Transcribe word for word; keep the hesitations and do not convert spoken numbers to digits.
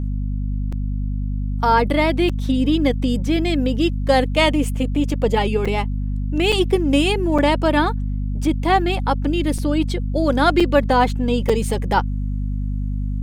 आर्डरै दे खीरी नतीजे ने मिगी करकै दी स्थिति च पजाई ओड़ेआ ऐ। में इक नेहे मोड़ै पर आं जित्थै में अपनी रसोई च होना बी बर्दाश्त नेईं करी सकदा।